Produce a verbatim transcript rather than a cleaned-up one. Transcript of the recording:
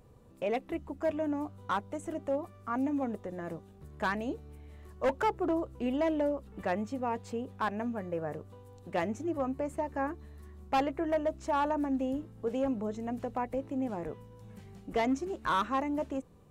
Electric కుక్కర్లోనూ అత్తెసరుతో అన్నం వండుతున్నారు. కానీ ఒకప్పుడు ఇళ్లల్లో గంజి వాచి అన్నం వండేవారు. గంజిని వంపేశాక పల్లెటూళ్ళల్లో చాలామంది ఉదయం భోజనంతో పాటే తినేవారు. గంజిని ఆహారంగా తీ